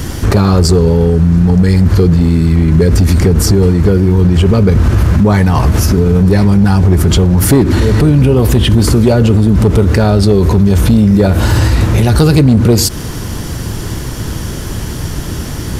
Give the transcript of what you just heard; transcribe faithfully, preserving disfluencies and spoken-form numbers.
caso, un momento di beatificazione, di cose che uno dice vabbè, why not, andiamo a Napoli, facciamo un film. E poi un giorno feci questo viaggio così un po' per caso con mia figlia e la cosa che mi impressionò